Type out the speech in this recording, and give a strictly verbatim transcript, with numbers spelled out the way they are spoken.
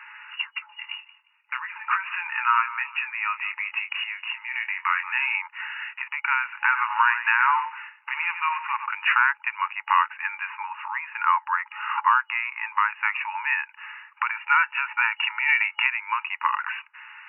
Kristen and I mentioned the L G B T Q community by name is because, as of right now, many of those who have contracted monkeypox in this most recent outbreak are gay and bisexual men. But it's not just that community getting monkeypox.